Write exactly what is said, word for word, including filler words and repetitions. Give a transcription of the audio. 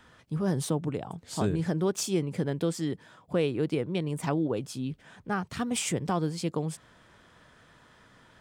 你会很受不了。好，你很多企业你可能都是会有点面临财务危机，那他们选到的这些公司